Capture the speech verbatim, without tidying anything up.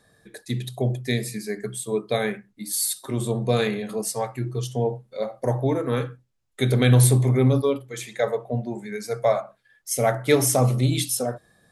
que tipo de competências é que a pessoa tem e se cruzam bem em relação àquilo que eles estão à à procura, não é? Porque eu também não sou programador, depois ficava com dúvidas, epá, será que ele sabe disto? Será que